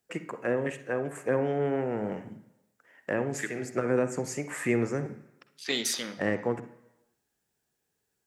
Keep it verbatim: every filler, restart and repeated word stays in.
Que co- é um, é um, é um, é uns filmes, na verdade são cinco filmes, né? Sim, sim. É, conta,